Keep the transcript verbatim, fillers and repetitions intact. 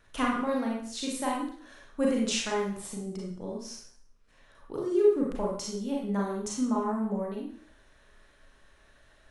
Count Marlanx, she said, with entrancing dimples. Will you report to me at nine tomorrow morning?